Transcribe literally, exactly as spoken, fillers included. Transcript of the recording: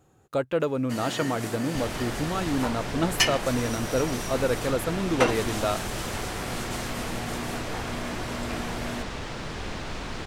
ಕಟ್ಟಡವನ್ನು ನಾಶ ಮಾಡಿದನು ಮತ್ತು ಹುಮಾಯೂನನ ಪುನಃಸ್ಥಾಪನೆಯ ನಂತರವೂ ಅದರ ಕೆಲಸ ಮುಂದುವರೆಯಲಿಲ್ಲ.